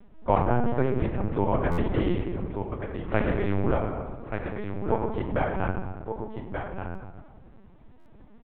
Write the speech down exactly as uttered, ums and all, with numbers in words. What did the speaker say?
ก่อนหน้านี้ก็ยังเห็นทำตัวปกติดีทำตัวปกติใครจะไม่รู้ล่ะใครจะไม่รู้ล่ะพวกคิดแบบนั้นพวกคิดแบบนั้น